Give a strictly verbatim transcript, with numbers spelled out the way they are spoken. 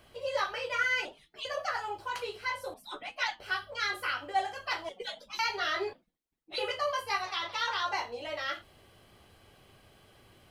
พี่รับไม่ได้พี่ต้องการลงโทษบีขั้นสูงสุดด้วยการพักงานสามเดือนแล้วก็ตัดเงินเดือนแค่นั้นบีไม่ต้องมาแสดงอาการก้าวร้าวแบบนี้เลยนะ